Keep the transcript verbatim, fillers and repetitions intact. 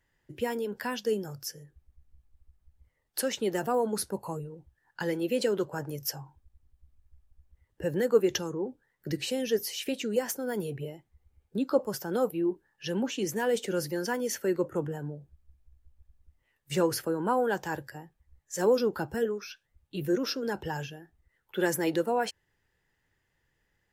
pianiem każdej nocy. Coś nie dawało mu spokoju, ale nie wiedział dokładnie co. Pewnego wieczoru, gdy księżyc świecił jasno na niebie, Niko postanowił, że musi znaleźć rozwiązanie swojego problemu. Wziął swoją małą latarkę, założył kapelusz i wyruszył na plażę, która znajdowała się